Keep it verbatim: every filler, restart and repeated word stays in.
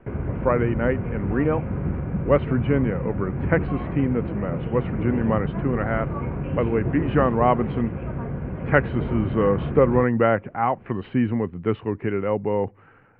Friday night in Reno. West Virginia over a Texas team that's a mess. West Virginia minus two and a half. By the way, Bijan Robinson, Texas's uh, stud running back, out for the season with a dislocated elbow.